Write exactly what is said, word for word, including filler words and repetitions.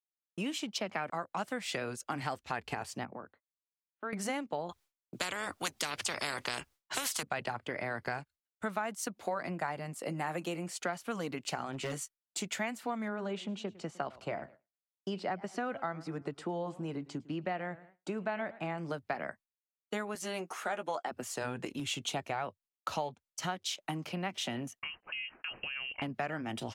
you should check out our other shows on Health Podcast Network. For example, Better with Doctor Erica, hosted by Doctor Erica, provides support and guidance in navigating stress-related challenges to transform your relationship to self-care. Each episode arms you with the tools needed to be better, do better, and live better. There was an incredible episode that you should check out called Touch and Connections and Better Mental